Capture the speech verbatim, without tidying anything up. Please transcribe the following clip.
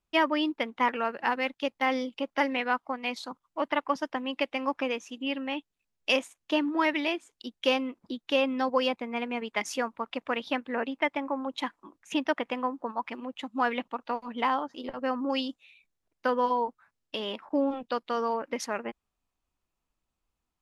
Ya voy a intentarlo, a, a ver qué tal, qué tal me va con eso. Otra cosa también que tengo que decidirme es qué muebles y qué, n- y qué no voy a tener en mi habitación, porque por ejemplo, ahorita tengo muchas, siento que tengo como que muchos muebles por todos lados y lo veo muy todo eh, junto, todo desordenado.